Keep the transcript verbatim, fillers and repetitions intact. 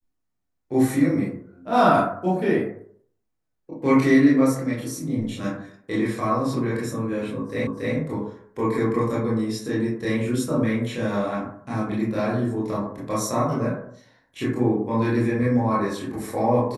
O filme, Ah, por quê? porque ele basicamente é o seguinte, né? Ele fala sobre a questão da viagem no tempo, porque o protagonista ele tem justamente a, a habilidade de voltar para o passado, né? Tipo, quando ele vê memórias, tipo fotos